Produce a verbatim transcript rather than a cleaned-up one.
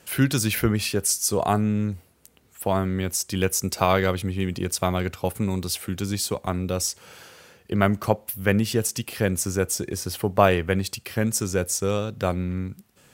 fühlte sich für mich jetzt so an, vor allem jetzt die letzten Tage habe ich mich mit ihr zweimal getroffen und es fühlte sich so an, dass in meinem Kopf, wenn ich jetzt die Grenze setze, ist es vorbei. Wenn ich die Grenze setze, dann